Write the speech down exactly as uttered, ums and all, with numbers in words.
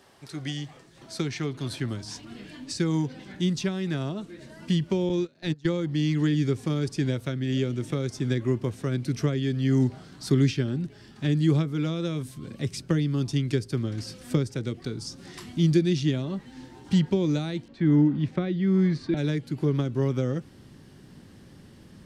to be social consumers. So in China, people enjoy being really the first in their family or the first in their group of friends to try a new solution. And you have a lot of experimenting customers, first adopters. Indonesia, people like to, if I use, I like to call my brother,